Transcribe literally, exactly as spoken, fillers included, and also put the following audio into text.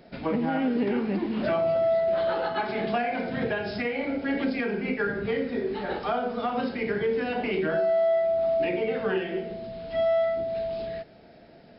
What happens, you know? So, actually playing a fre that same frequency of the beaker into of, of the speaker into that beaker, making it ring.